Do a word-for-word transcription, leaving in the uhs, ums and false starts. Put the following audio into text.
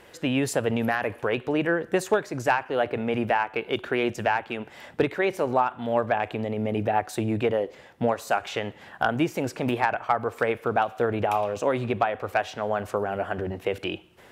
The use of a pneumatic brake bleeder. This works exactly like a mini vac. It, it creates a vacuum, but it creates a lot more vacuum than a mini vac, so you get a more suction. Um, these things can be had at Harbor Freight for about thirty dollars, or you could buy a professional one for around one hundred fifty dollars.